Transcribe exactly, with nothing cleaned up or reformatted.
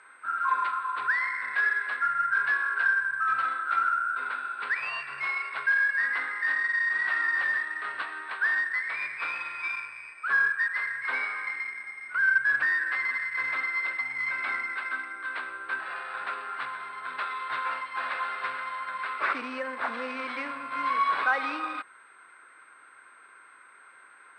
Серьезные люди, свои.